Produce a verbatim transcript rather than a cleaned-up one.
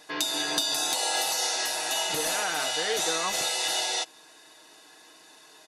Yeah, there you go.